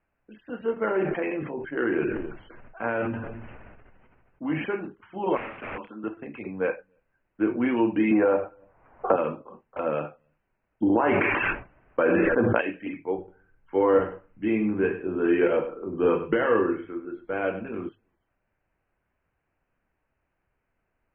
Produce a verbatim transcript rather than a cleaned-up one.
This is a very painful period, and we shouldn't fool ourselves into thinking that that we will be uh, uh, uh, liked by the Anti people for being the the uh, the bearers of this bad news.